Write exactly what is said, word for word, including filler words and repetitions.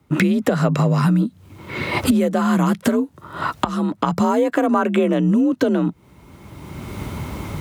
भीतः भवामि यदा रात्रौ अहम् अपायकरमार्गेण नूतनं